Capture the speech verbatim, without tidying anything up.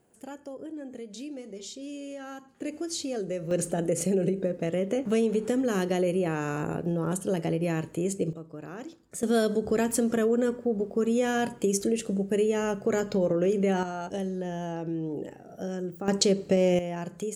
Strat-o în întregime, deși a trecut și el de vârsta desenului pe perete. Vă invităm la galeria noastră, la Galeria Artist din Păcurari, să vă bucurați împreună cu bucuria artistului și cu bucuria curatorului de a îl, îl face pe artist